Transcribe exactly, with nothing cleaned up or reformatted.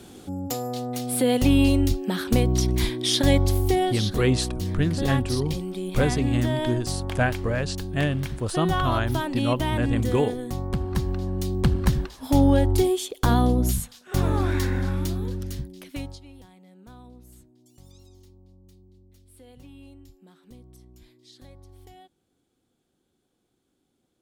Celine, mach mit, Schritt für Schritt. He embraced Prince Andrew, pressing him to his fat breast, and for some time did not let him go. Ruhe dich aus. Quietsch wie eine Maus. Celine, mach mit, Schritt für